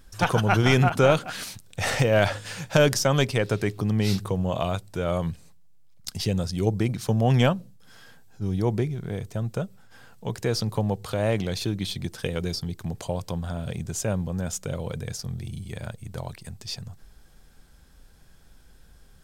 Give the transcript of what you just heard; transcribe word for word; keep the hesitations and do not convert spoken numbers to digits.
Det kommer att bli vinter. Hög sannolikhet att ekonomin kommer att um, kännas jobbig för många. Hur jobbig vet jag inte. Och det som kommer att prägla tjugo tjugotre och det som vi kommer att prata om här i december nästa år är det som vi uh, idag inte känner.